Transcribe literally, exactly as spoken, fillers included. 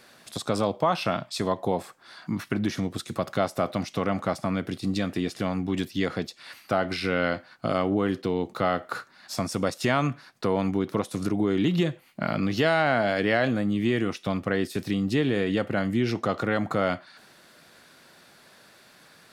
Что сказал Паша Сиваков в предыдущем выпуске подкаста о том, что Ремко основной претендент, и если он будет ехать так же э, Уэльту, как Сан-Себастьян, то он будет просто в другой лиге. Но я реально не верю, что он проедет все три недели. Я прям вижу, как Ремко